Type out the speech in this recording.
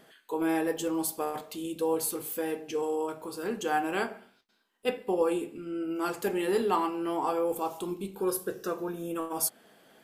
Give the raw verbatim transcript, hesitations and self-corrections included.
come leggere uno spartito, il solfeggio e cose del genere. E poi mh, al termine dell'anno avevo fatto un piccolo spettacolino